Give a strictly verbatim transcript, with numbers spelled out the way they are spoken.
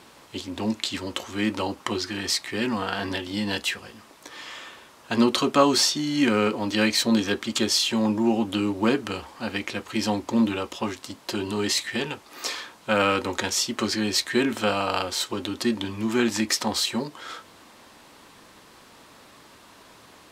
et donc qui vont trouver dans PostgreSQL un allié naturel. Un autre pas aussi euh, en direction des applications lourdes web avec la prise en compte de l'approche dite NoSQL. Euh, donc ainsi PostgreSQL va soit doter de nouvelles extensions